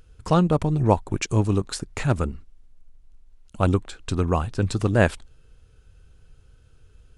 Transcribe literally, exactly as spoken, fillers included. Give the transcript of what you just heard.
I climbed up on the rock which overlooks the cavern. I looked to the right and to the left.